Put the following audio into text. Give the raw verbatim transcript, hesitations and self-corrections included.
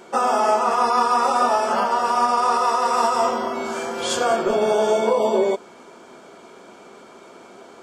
Shalom.